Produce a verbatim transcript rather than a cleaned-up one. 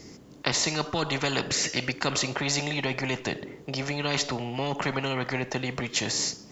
As Singapore develops, it becomes increasingly regulated, giving rise to more criminal regulatory breaches.